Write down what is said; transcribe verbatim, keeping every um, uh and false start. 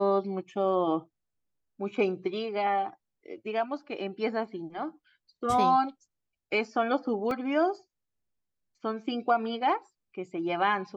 mucho, mucha intriga. Eh, digamos que empieza así, ¿no? Sí. Son, eh, son los suburbios, son cinco amigas que se llevan